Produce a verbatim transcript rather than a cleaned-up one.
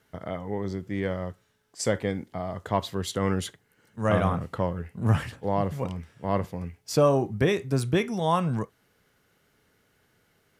uh, what was it? The uh, second uh, Cops versus Stoners right uh, on card. Right. A lot of fun. A lot of fun. So big, does Big Lawn